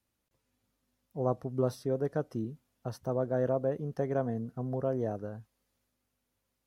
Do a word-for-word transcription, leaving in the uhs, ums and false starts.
La població de Catí estava gairebé íntegrament emmurallada.